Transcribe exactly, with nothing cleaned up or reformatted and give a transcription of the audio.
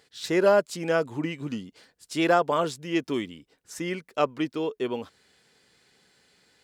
সেরা চীনা ঘুড়িগুলি চেরা বাঁশ দিয়ে তৈরি, সিল্ক আবৃত এবং